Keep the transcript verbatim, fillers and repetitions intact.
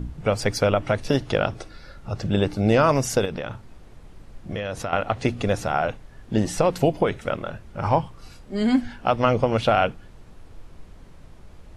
bra sexuella praktiker, att, att det blir lite nyanser i det. Med så här, artikeln är så här: Lisa har två pojkvänner. Jaha. Mm. Att man kommer så här,